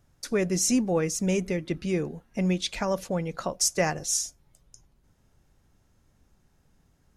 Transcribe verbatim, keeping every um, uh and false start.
where the Z-Boys made their debut and reached California cult status.